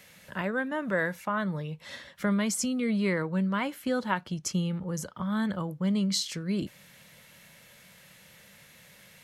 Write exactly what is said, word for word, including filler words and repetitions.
I remember fondly from my senior year when my field hockey team was on a winning streak.